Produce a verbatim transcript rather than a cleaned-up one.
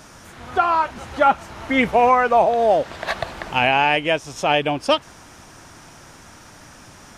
Starts just before the hole. I, I guess it's, I don't suck.